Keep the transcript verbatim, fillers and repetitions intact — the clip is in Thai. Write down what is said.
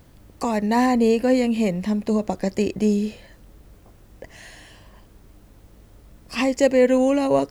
ก่อนหน้านี้ก็ยังเห็นทำตัวปกติดีใครจะไปรู้แล้วว่า